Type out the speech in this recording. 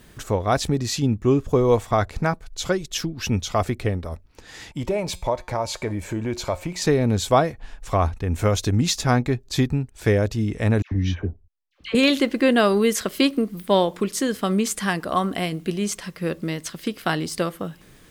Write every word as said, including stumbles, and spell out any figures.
for retsmedicin blodprøver fra knap tre tusind trafikanter. I dagens podcast skal vi følge trafiksagernes vej fra den første mistanke til den færdige analyse. Hele det begynder ude i trafikken, hvor politiet får mistanke om, at en bilist har kørt med trafikfarlige stoffer.